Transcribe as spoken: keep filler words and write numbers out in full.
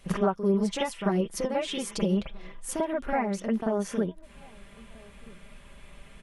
It luckily was just right, so there she stayed, said her prayers, and fell asleep.